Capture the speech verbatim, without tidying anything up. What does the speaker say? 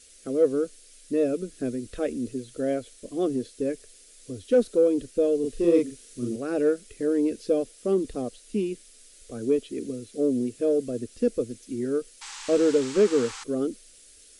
However, Neb, having tightened his grasp on his stick, was just going to fell the pig when the latter, tearing itself from Top's teeth, by which it was only held by the tip of its ear, uttered a vigorous grunt,